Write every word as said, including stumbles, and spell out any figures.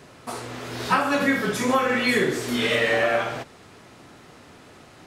I've lived here for two hundred years. Yeah.